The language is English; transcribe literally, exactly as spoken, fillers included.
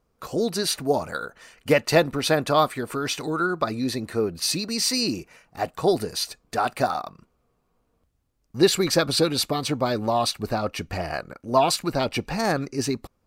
Coldest water. Get ten percent off your first order by using code C B C at coldest dot com. This week's episode is sponsored by Lost Without Japan. Lost Without Japan is a